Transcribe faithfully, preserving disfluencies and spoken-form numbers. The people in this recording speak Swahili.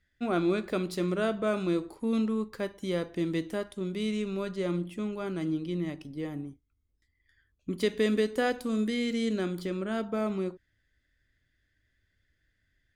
Ameweka mche mraba mwekundu kati ya pembe tatu mbili, moja ya mchungwa na nyingine ya kijani. Mche pembe tatu mbili na mche mraba mwekundu